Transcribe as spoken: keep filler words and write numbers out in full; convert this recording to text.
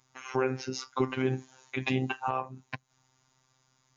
Francis Godwin gedient haben.